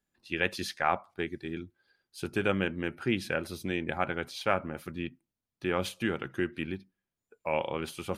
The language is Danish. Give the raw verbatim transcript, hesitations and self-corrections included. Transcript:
de er rigtig skarpe begge dele. Så det der med, med pris er altså sådan en, jeg har det rigtig svært med, fordi det er også dyrt at købe billigt. Og, og hvis du så